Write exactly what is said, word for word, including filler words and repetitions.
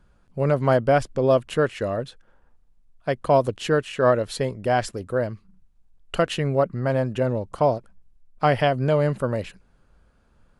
one of my best beloved churchyards, I call the churchyard of Saint Ghastly Grim. Touching what men in general call it, I have no information.